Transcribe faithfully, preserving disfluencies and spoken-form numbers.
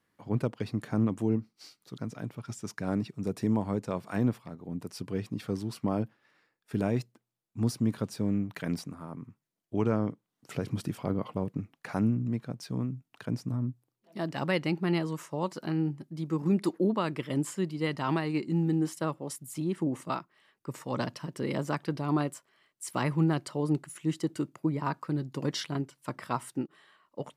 runterbrechen kann, obwohl so ganz einfach ist das gar nicht, unser Thema heute auf eine Frage runterzubrechen. Ich versuche es mal. Vielleicht muss Migration Grenzen haben. Oder vielleicht muss die Frage auch lauten, kann Migration Grenzen haben? Ja, dabei denkt man ja sofort an die berühmte Obergrenze, die der damalige Innenminister Horst Seehofer gefordert hatte. Er sagte damals, zweihunderttausend Geflüchtete pro Jahr könne Deutschland verkraften. Auch